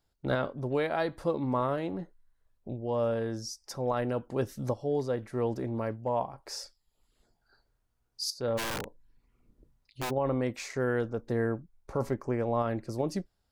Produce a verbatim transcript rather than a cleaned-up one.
Now, the way I put mine was to line up with the holes I drilled in my box. So you want to make sure that they're perfectly aligned, because once you